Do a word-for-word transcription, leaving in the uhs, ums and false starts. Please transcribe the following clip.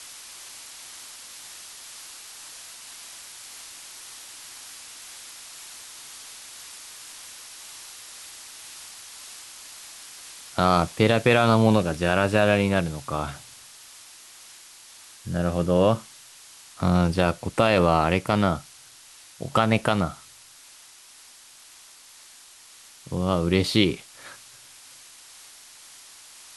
ああ、ペラペラなものがジャラジャラになるのか。なるほど。ああ、じゃあ答えはあれかな。お金かな。うわ、嬉しい。